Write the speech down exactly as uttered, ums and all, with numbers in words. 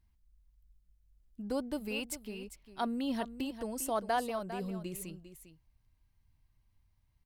ਦੁੱਧ ਵੇਚ ਕੇ ਅੰਮੀ ਹੱਟੀ ਤੋਂ ਸੌਦਾ ਲਿਆਉਂਦੀ ਹੁੰਦੀ ਸੀ.